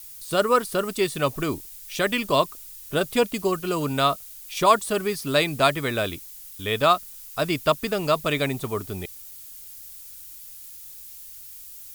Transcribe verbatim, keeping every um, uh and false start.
Server serve చేసినప్పుడు, shuttle కాక్ ప్రత్యర్థి కోర్టులో ఉన్న షార్ట్ సర్వీస్ లైన్ దాటి వెళ్ళాలి, లేదా అది తప్పిదంగా పరిగణించబడుతుంది.